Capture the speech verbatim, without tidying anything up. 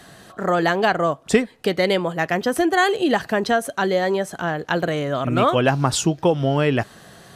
Roland Garros, ¿sí? Que tenemos la cancha central y las canchas aledañas al, alrededor, ¿no? Nicolás Mazzucco mueve la